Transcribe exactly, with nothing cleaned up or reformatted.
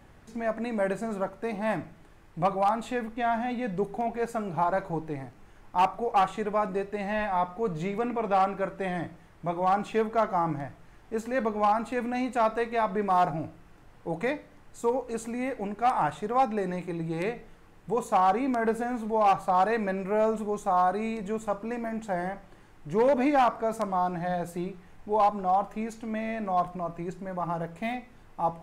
इसमें अपनी मेडिसिन रखते हैं। भगवान शिव क्या हैं? ये दुखों के संहारक होते हैं, आपको आशीर्वाद देते हैं, आपको जीवन प्रदान करते हैं, भगवान शिव का काम है। इसलिए भगवान शिव नहीं चाहते कि आप बीमार हों। ओके, सो इसलिए उनका आशीर्वाद लेने के लिए वो सारी मेडिसिन, वो सारे मिनरल्स, वो सारी जो सप्लीमेंट्स हैं, जो भी आपका सामान है ऐसी, वो आप नॉर्थ ईस्ट में नॉर्थ नॉर्थ ईस्ट में वहाँ रखें। आप